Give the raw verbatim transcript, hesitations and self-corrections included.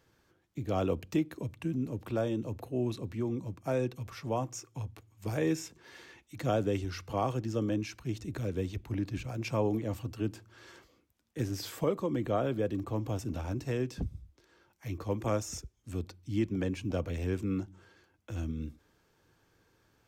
Egal ob dick, ob dünn, ob klein, ob groß, ob jung, ob alt, ob schwarz, ob weiß, egal welche Sprache dieser Mensch spricht, egal welche politische Anschauung er vertritt. Es ist vollkommen egal, wer den Kompass in der Hand hält. Ein Kompass wird jedem Menschen dabei helfen, ähm,